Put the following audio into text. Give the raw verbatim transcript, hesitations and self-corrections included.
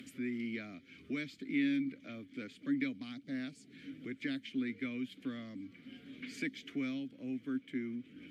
The uh, west end of the Springdale bypass, which actually goes from six twelve over to